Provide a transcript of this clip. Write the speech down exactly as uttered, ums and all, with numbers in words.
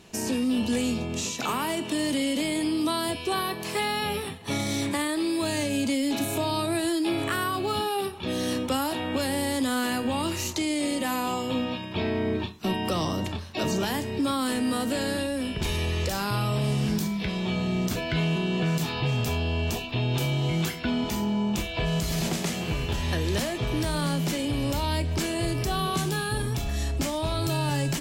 Some bleach, I put it in my black hair and waited for an hour, but when I washed it out, oh God, I've let my mother down. I look nothing like Madonna, more like